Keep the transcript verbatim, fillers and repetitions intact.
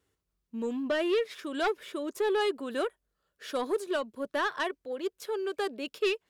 মুম্বাইয়ের সুলভ শৌচালয়গুলোর সহজলভ্যতা আর পরিচ্ছন্নতা দেখে